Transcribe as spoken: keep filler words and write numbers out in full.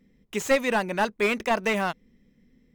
ਕਿਸੇ ਵੀ ਰੰਗ ਨਾਲ ਪੇਂਟ ਕਰਦੇ ਹਾਂ।